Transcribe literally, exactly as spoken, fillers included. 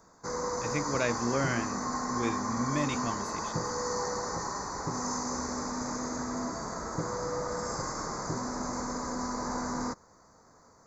I think what I've learned with many conversations